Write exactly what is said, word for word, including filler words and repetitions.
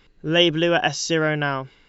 Lay blue at S zero now.